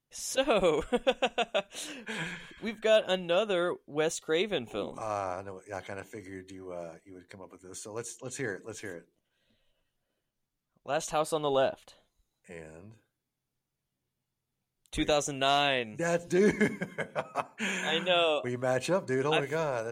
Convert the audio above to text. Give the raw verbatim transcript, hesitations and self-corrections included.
So, we've got another Wes Craven film. Uh, I know. I kind of figured you uh, you would come up with this. So let's let's hear it. Let's hear it. Last House on the Left. And two thousand nine. That's dude. I know. We match up, dude. Oh my god.